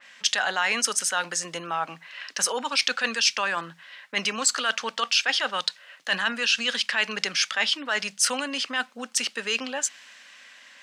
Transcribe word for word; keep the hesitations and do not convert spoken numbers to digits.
der allein sozusagen bis in den Magen. Das obere Stück können wir steuern. Wenn die Muskulatur dort schwächer wird, dann haben wir Schwierigkeiten mit dem Sprechen, weil die Zunge nicht mehr gut sich bewegen lässt.